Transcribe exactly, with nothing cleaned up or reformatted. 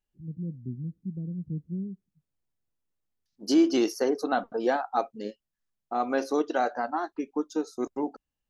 मतलब बिजनेस के बारे में सोच रहे हो? जी जी, सही सुना भैया आपने। अ, मैं सोच रहा था ना कि कुछ शुरू